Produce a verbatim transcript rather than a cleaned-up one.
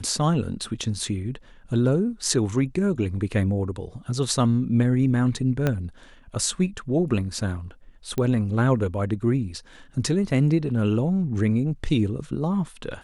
silence which ensued, a low, silvery gurgling became audible, as of some merry mountain burn, a sweet warbling sound, swelling louder by degrees, until it ended in a long ringing peal of laughter.